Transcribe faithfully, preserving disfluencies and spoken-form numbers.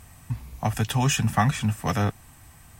of the torsion function for the